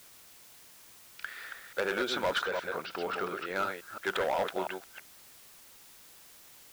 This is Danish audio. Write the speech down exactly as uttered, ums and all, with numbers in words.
Hvad det lød som opskriften på en storslået ære, blev dog afbrudt